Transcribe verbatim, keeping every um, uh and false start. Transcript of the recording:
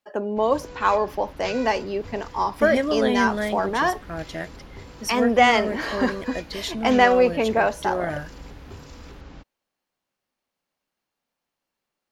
The most powerful thing that you can offer in that format project is and then and then we can go sell it.